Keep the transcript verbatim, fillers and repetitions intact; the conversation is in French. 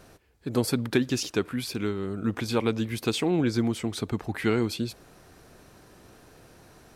Et dans cette bouteille, qu'est-ce qui t'a plu ? C'est le, le plaisir de la dégustation ou les émotions que ça peut procurer aussi ?